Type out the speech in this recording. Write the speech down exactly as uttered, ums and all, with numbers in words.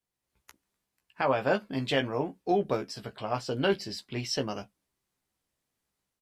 However, in general, all boats of a class are noticeably similar.